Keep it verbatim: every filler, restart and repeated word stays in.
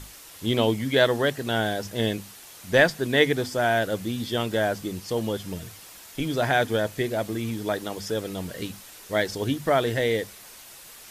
You know, you got to recognize, and that's the negative side of these young guys getting so much money. He was a high draft pick. I believe he was like number seven, number eight, right? So he probably had